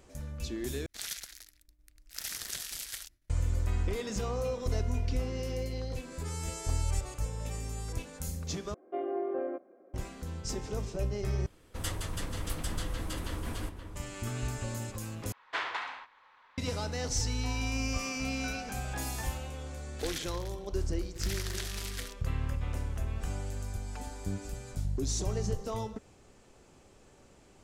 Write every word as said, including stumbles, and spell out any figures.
Tu les... Ils auront des bouquets. Tu m'as... Ces fleurs fanées. Tu diras merci aux gens de Tahiti. Où sont les étangs?